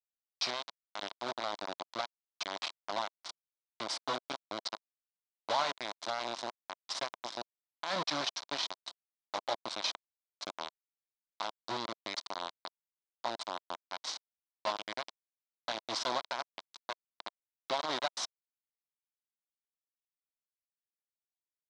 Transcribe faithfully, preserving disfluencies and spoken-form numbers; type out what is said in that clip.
and Jewish traditions of opposition to them. And we would be still on time with this. Thank you so much for having me. Don't leave us.